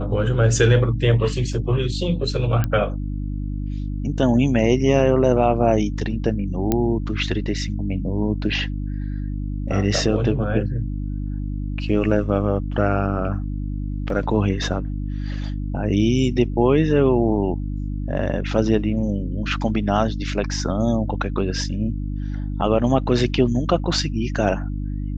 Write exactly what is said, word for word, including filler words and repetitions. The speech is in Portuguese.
Bom demais. Você lembra o tempo assim que você correu cinco ou você não marcava? Então, em média, eu levava aí trinta minutos, trinta e cinco minutos. Ah, Era tá esse o bom tempo que demais, eu, né? que eu levava pra, pra correr, sabe? Aí depois eu eh, fazia ali um- uns combinados de flexão, qualquer coisa assim. Agora, uma coisa que eu nunca consegui, cara.